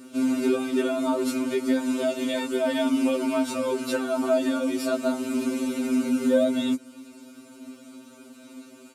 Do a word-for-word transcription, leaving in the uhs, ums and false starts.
Jalan langsung dikenal niaga yang baru masuk cahaya wisata. Jadi